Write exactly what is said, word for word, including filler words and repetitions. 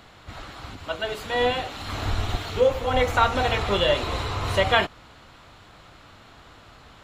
मतलब इसमें दो फोन एक साथ में कनेक्ट हो जाएंगे। सेकंड